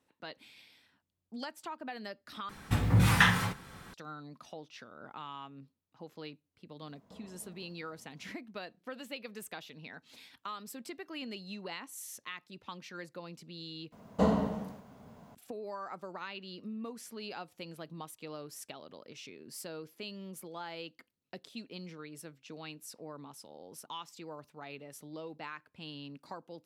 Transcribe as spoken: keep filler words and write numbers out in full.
But let's talk about in the con- Western culture. Um, hopefully people don't accuse us of being Eurocentric, but for the sake of discussion here. Um, so typically in the U S, acupuncture is going to be for a variety, mostly of things like musculoskeletal issues. So things like acute injuries of joints or muscles, osteoarthritis, low back pain, carpal